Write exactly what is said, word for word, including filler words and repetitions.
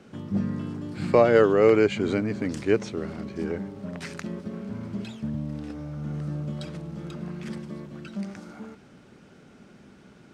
Fire roadish as anything gets around here.